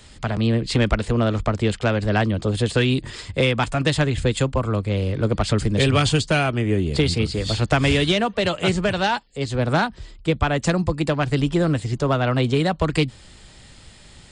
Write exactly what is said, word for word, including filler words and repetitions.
para mí sí me parece uno de los partidos claves del año. Entonces estoy eh, bastante satisfecho por lo que lo que pasó el fin de semana. El vaso está medio lleno. Sí, sí, sí, el vaso está medio lleno, pero es verdad, es verdad que para echar un poquito más de líquido necesito Badalona y Lleida, porque